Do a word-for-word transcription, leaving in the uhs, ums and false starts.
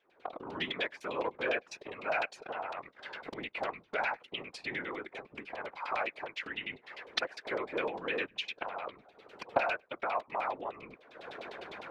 remixed a little bit in that um, we come back into the, the kind of high country Texaco Hill Ridge um, at about mile one